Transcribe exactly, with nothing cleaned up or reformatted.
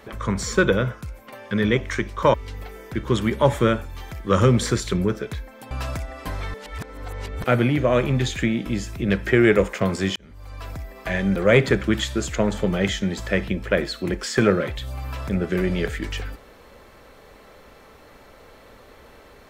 consider an electric car because we offer the home system with it. I believe our industry is in a period of transition, and the rate at which this transformation is taking place will accelerate in the very near future.